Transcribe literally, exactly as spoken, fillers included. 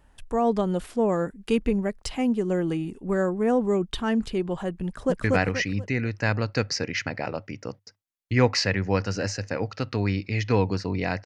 sprawled on the floor, gaping rectangularly where a railroad timetable had been clipped. A fővárosi ítélőtábla többször is megállapított. Jogszerű volt az es zé ef e oktatói és dolgozói által